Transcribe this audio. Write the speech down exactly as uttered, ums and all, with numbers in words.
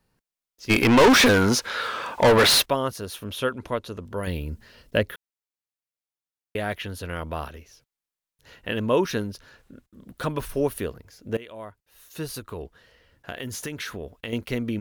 See, emotions are responses from certain parts of the brain that create reactions in our bodies. And emotions come before feelings. They are physical, uh, instinctual, and can be